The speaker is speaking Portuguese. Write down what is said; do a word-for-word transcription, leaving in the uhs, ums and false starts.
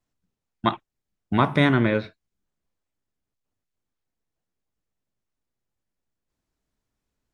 Uma, uma pena mesmo.